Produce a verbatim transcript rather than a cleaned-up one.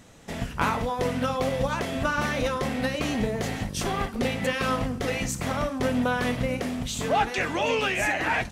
I won't know what my own name is. Track me down, please come remind me. Rock and rolling,